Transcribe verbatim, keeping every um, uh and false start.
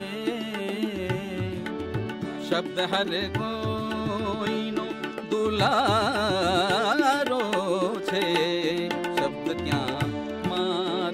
शब्द हर कोईनो दुलारो छे, शब्द क्या